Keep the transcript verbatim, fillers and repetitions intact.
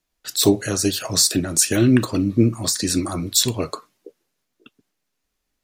zog er sich aus finanziellen Gründen aus diesem Amt zurück.